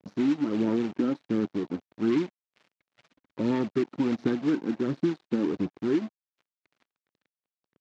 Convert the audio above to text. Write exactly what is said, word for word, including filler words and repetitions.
See, my wallet address starts with a three. All Bitcoin segment addresses start with a three.